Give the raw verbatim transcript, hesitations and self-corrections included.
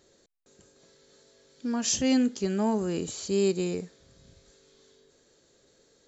машинки новые серии